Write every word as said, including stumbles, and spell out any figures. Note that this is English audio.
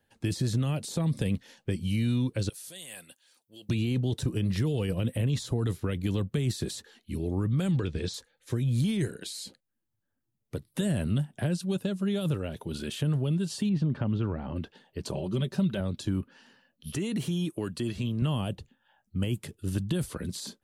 This is not something that you as a fan will be able to enjoy on any sort of regular basis. You will remember this for years. But then, as with every other acquisition, when the season comes around, it's all going to come down to, did he or did he not make the difference